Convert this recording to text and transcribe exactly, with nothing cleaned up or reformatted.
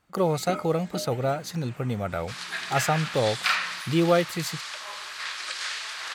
ग्रहसा खौरां फोसावग्रा चेनेलफोरनि मादाव Assam Tux, D Y three sixty